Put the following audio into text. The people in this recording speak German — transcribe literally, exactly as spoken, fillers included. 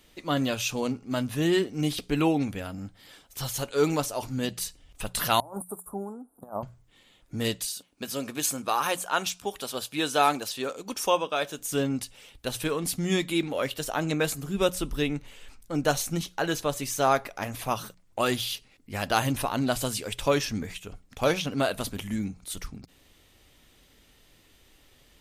sieht man ja schon, man will nicht belogen werden. Das hat irgendwas auch mit Vertrauen zu tun. Ja. Mit, mit so einem gewissen Wahrheitsanspruch, das, was wir sagen, dass wir gut vorbereitet sind, dass wir uns Mühe geben, euch das angemessen rüberzubringen und dass nicht alles, was ich sage, einfach euch ja dahin veranlasst, dass ich euch täuschen möchte. Täuschen hat immer etwas mit Lügen zu tun.